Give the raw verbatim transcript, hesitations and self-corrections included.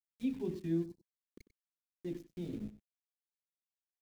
equal to sixteen.